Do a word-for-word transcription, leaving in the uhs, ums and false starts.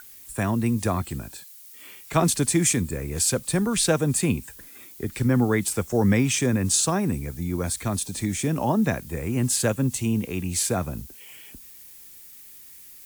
Founding Document. Constitution Day is September seventeenth. It commemorates the formation and signing of the U S Constitution on that day in seventeen eighty-seven.